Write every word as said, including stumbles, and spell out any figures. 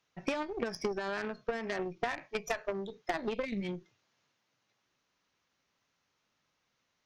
los ciudadanos pueden realizar dicha conducta libremente.